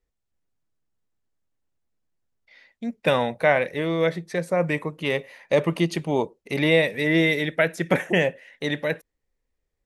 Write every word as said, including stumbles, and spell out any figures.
Então, cara, eu achei que você ia saber qual que é. É porque, tipo, ele é, ele, ele participa, ele participa